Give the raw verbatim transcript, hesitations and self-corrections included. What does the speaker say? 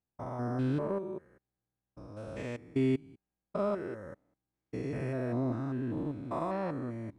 are no other.